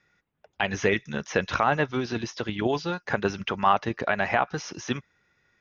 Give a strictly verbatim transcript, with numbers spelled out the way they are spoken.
Eine seltene zentralnervöse Listeriose kann der Symptomatik einer Herpes simplex